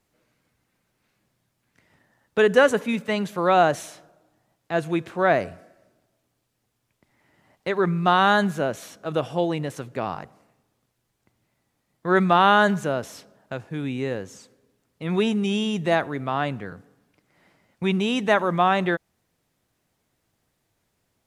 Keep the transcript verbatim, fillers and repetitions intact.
But it does a few things for us as we pray. It reminds us of the holiness of God. It reminds us of who He is. And we need that reminder. We need that reminder